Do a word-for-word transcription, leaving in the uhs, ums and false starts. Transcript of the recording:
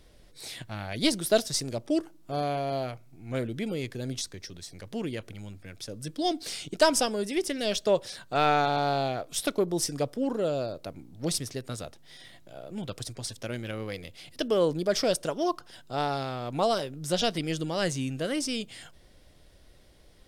Есть государство Сингапур, мое любимое экономическое чудо Сингапура, я по нему, например, писал диплом, и там самое удивительное, что что такое был Сингапур там, восемьдесят лет назад, ну, допустим, после Второй мировой войны. Это был небольшой островок, зажатый между Малайзией и Индонезией.